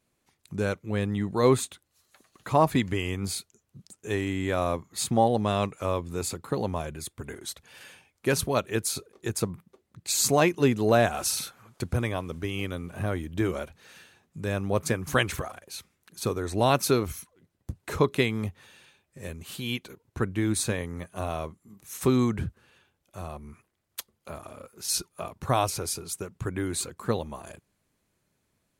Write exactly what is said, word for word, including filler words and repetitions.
that when you roast coffee beans, a uh, small amount of this acrylamide is produced. Guess what? It's it's a slightly less, depending on the bean and how you do it, than what's in French fries. So there's lots of cooking and heat producing uh, food um, uh, uh, processes that produce acrylamide.